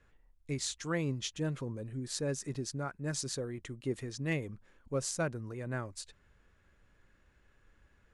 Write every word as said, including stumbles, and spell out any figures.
A strange gentleman who says it is not necessary to give his name was suddenly announced.